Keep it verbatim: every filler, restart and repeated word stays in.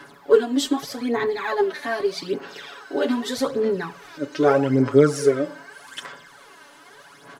وإنهم مش مفصولين عن العالم الخارجي وإنهم جزء منا. طلعنا من غزة